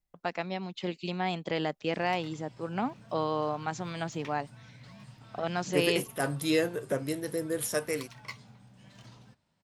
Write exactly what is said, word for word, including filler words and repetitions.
Europa cambia mucho el clima entre la Tierra y Saturno, o más o menos igual, o no sé. Dep- también, también depende del satélite.